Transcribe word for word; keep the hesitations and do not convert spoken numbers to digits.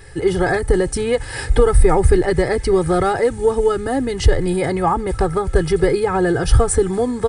الإجراءات التي ترفع في الأداءات والضرائب، وهو ما من شأنه أن يعمق الضغط الجبائي على الأشخاص المنضبطين